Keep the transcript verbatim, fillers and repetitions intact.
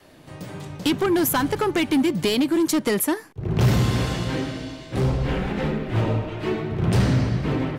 ఇప్పుడు నువ్వు సంతకం పెట్టింది దేని గురించో తెలుసా?